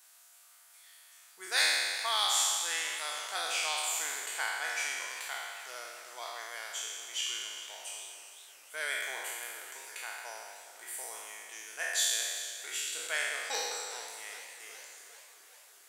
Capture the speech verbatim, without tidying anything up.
We then pass the uh, propeller shaft through the cap. Make sure you've got the cap the, the right way around so it can be screwed on the bottom. Very important to remember to put the cap on before you do the next step, which is to bend a hook on the end here.